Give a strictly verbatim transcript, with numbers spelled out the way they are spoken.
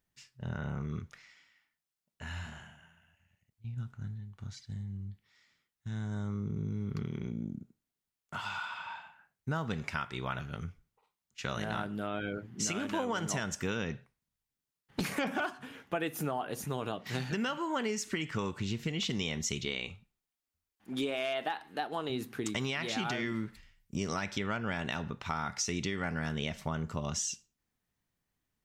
Um, uh, New York, London, Boston. Um, uh, Melbourne can't be one of them. Surely uh, not. No. Singapore no, no, one not. Sounds good. But it's not. It's not up there. The Melbourne one is pretty cool because you finish in the M C G. Yeah, that, that one is pretty. And you actually yeah, do you like you run around Albert Park, so you do run around the F one course.